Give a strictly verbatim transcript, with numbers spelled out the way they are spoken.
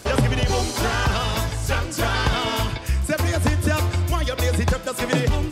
Just give me the boom cha, cha cha. Say blaze it up, why you blaze it up? Just give me the boom.